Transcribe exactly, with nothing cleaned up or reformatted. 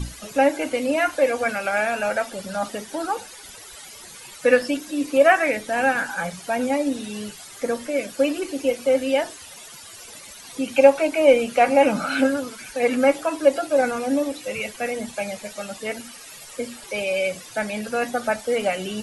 los planes que tenía, pero bueno, a la hora, a la hora pues no se pudo. Pero sí quisiera regresar a, a España y creo que fue diecisiete días y creo que hay que dedicarle a lo mejor el mes completo, pero no me gustaría estar en España, o sea, conocer este también toda esta parte de Galicia